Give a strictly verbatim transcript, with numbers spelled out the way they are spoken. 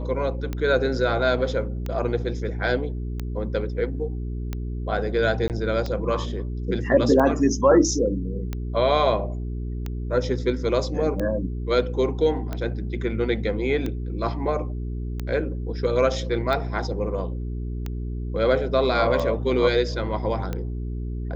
مكرونه الطيب كده هتنزل عليها يا باشا بقرن فلفل حامي لو انت بتحبه. بعد كده هتنزل يا باشا برشه فلفل بتحب اسمر. الاكل سبايسي ولا ايه؟ اه رشه فلفل اسمر، تمام. شويه كركم عشان تديك اللون الجميل الاحمر، حلو، وشويه رشه الملح حسب الرغبه. ويا باشا طلع يا باشا اه وكله وهي لسه محوحه كده.